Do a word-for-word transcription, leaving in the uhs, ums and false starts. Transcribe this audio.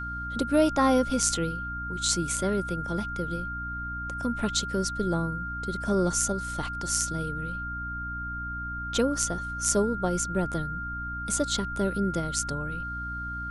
To the great eye of history, which sees everything collectively, the Comprachicos belong to the colossal fact of slavery. Joseph, sold by his brethren, is a chapter in their story.